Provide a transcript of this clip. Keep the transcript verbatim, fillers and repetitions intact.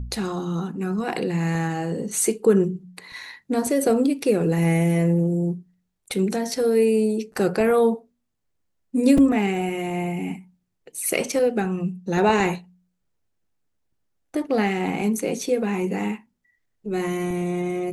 trò nó gọi là sequence. Nó sẽ giống như kiểu là chúng ta chơi cờ caro, nhưng mà sẽ chơi bằng lá bài. Tức là em sẽ chia bài ra và